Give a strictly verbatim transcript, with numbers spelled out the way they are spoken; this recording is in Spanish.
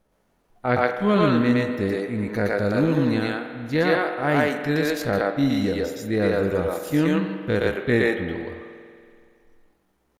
Actualmente en Cataluña ya hay tres capillas de adoración perpetua.